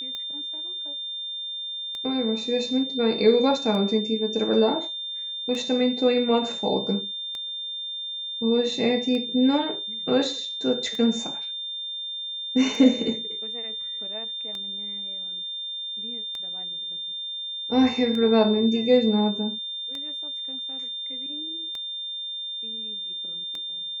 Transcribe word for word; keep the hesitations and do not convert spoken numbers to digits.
queria descansar um bocado. Olha, mas fizeste muito bem. Eu lá estava, ontem estive a trabalhar, hoje também estou em modo folga. Hoje é tipo, não, hoje estou a descansar. Hoje é preparar que amanhã é um dia de trabalho outra vez. Ai, é verdade, não me digas nada. Hoje é só descansar um bocadinho e pronto, e pronto.